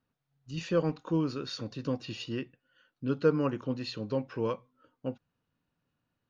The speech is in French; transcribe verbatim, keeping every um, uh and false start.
Différentes causes sont identifiées, notamment les conditions d'emploi, emploi